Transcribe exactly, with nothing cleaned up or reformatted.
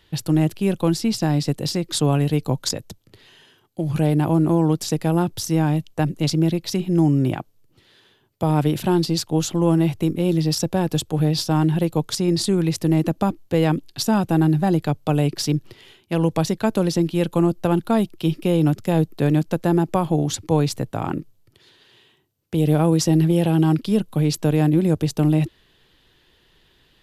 paljastuneet kirkon sisäiset seksuaalirikokset. Uhreina on ollut sekä lapsia että esimerkiksi nunnia. Paavi Franciscus luonnehti eilisessä päätöspuheessaan rikoksiin syyllistyneitä pappeja saatanan välikappaleiksi ja lupasi katolisen kirkon ottavan kaikki keinot käyttöön, jotta tämä pahuus poistetaan. Pirjo Auvisen vieraana on kirkkohistorian yliopiston lehti.